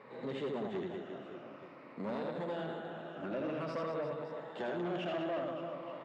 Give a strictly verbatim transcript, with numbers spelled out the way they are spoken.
نشيط جدا. ما هنا الذي حصل له كان ما شاء الله